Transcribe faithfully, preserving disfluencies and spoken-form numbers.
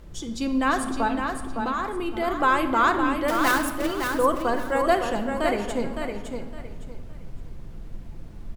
Gymnast bar metre by bar मीटરના spring floor પર પ્રદર્શન કરે છે.